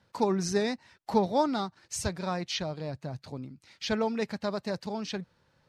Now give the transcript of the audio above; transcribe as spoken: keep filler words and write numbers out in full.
כל זה, קורונה סגרה את שערי התיאטרונים. שלום לכתב התיאטרון של